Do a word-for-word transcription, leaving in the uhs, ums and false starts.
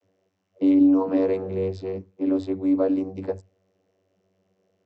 Il nome era inglese e lo seguiva l'indicazione.